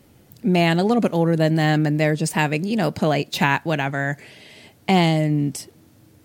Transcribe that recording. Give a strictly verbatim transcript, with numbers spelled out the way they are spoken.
man, a little bit older than them, and they're just having, you know, polite chat, whatever. And